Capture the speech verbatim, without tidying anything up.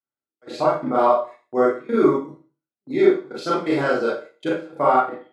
He's talking about where you, you, if somebody has a justified